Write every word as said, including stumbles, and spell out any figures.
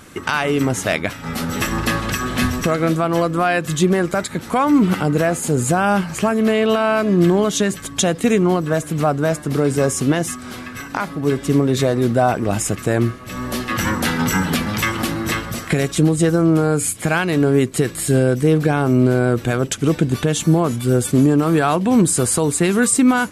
a ima svega. Program dva nula dva at gmail dot com, adresa za slanje maila nula šest četiri nula dva zero dva dva zero zero, broj za es em es, ako budete imali želju da glasate. Krećemo uz jedan strani novitet. Dave Gunn, pevač grupe Depeche Mode, snimio novi album sa Soul Saversima